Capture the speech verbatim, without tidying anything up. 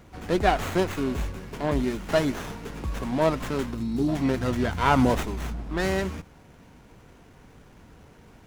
they got sensors on your face to monitor the movement of your eye muscles. Man,